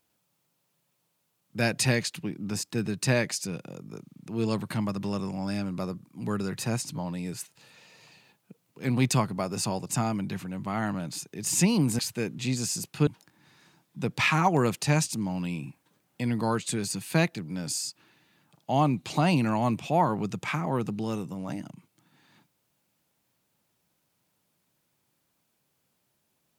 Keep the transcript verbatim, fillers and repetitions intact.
that text, we, the, the text, uh, the, we'll overcome by the blood of the Lamb and by the word of their testimony is, and we talk about this all the time in different environments. It seems that Jesus has put the power of testimony in regards to its effectiveness on plane or on par with the power of the blood of the Lamb.